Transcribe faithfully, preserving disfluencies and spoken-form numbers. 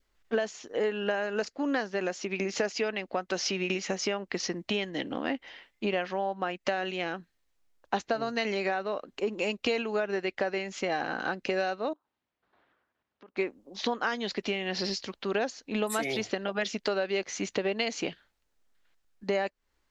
las, eh, la- las cunas de la civilización en cuanto a civilización que se entiende, ¿no? ¿Eh? Ir a Roma, Italia, ¿hasta Mm. dónde han llegado? ¿En, en qué lugar de decadencia han quedado? Porque son años que tienen esas estructuras y lo más Sí, triste, no ver si todavía existe Venecia. De, a-